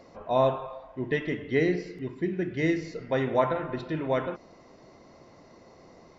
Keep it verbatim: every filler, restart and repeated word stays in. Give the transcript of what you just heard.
or you take a gas, you fill the gas by water, distilled water.